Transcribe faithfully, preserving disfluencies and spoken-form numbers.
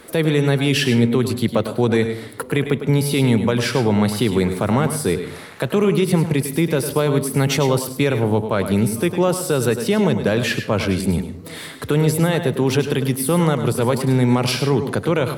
ставили новейшие методики и подходы к преподнесению большого массива информации, которую детям предстоит осваивать сначала с первого по одиннадцатый класс, а затем и дальше по жизни. Кто не знает, это уже традиционный образовательный маршрут, который